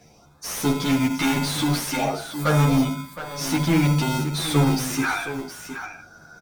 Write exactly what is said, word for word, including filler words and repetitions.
Sécurité sociale. Famille, sécurité sociale.